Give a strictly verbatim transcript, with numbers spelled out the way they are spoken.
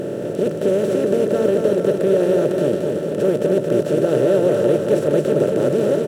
ये कैसे बेकार है आपका जो इतनी पेचीदा है और हर एक के समय की बर्बादी है।